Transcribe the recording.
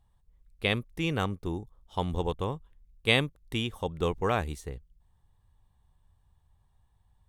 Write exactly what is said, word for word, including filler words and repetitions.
কেম্প্টি নামটো সম্ভৱতঃ camp T শব্দৰ পৰা আহিছে।